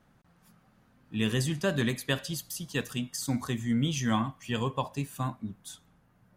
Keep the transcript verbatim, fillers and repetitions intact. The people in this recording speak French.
Les résultats de l'expertise psychiatrique sont prévus mi-juin puis reportés fin août.